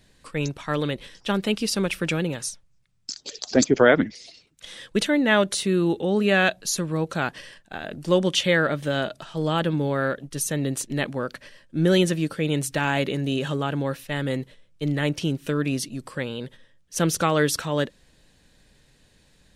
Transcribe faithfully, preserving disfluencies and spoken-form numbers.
Ukraine Parliament. John, thank you so much for joining us. Thank you for having me. We turn now to Olya Soroka, uh, global chair of the Holodomor Descendants Network. Millions of Ukrainians died in the Holodomor famine in nineteen thirties Ukraine. Some scholars call it